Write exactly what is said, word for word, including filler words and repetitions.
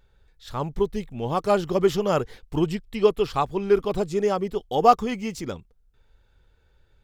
সাম্প্রতিক মহাকাশ গবেষণার প্রযুক্তিগত সাফল্যের কথা জেনে আমি তো অবাক হয়ে গিয়েছিলাম!